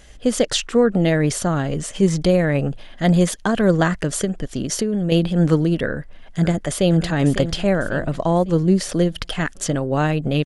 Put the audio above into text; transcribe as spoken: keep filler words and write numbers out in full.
His extraordinary size, his daring, and his utter lack of sympathy soon made him the leader, and at the same time the terror of all the loose-lived cats in a wide neighborhood.